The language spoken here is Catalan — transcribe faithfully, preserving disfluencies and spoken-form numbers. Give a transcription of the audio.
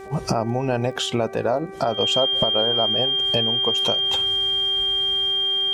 amb un annex lateral adossat paral·lelament en un costat.